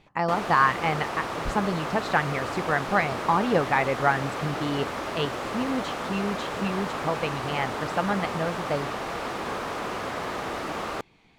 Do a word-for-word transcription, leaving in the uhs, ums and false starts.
I love that, and uh, something you touched on here, super important. Audio guided runs can be a huge, huge, huge helping hand for someone that knows that they